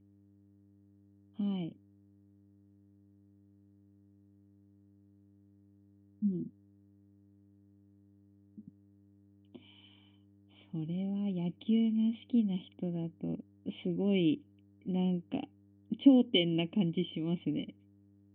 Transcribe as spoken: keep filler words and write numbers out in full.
はい。うん。それは野球が好きな人だと、すごい、なんか、頂点な感じしますね。